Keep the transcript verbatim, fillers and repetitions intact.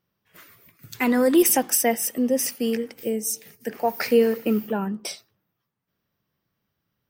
An early success in this field is the cochlear implant.